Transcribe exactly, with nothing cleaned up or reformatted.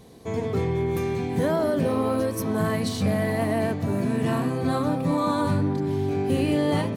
The Lord's my shepherd, I'll not want. He lets